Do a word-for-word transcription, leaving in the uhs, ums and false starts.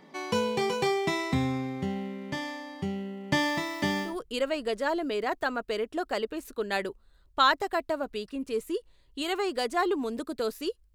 ఇరవై గజాల మేర తమ పెరట్లో కలిపేసుకున్నాడు. పాత కట్టవ పీకించేసి ఇరవై గజాలు ముందుకు తోసి